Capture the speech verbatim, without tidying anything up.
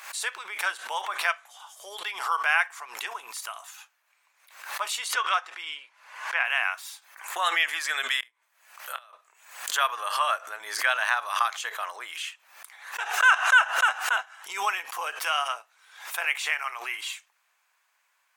simply because Boba kept holding her back from doing stuff. But she still got to be badass. Well, I mean, if he's going to be uh, Jabba the Hutt, then he's got to have a hot chick on a leash. You wouldn't put uh, Fennec Shand on a leash.